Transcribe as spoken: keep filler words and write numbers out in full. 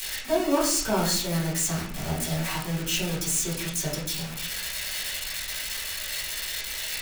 There was scarcely an example of their having betrayed the secrets of the king.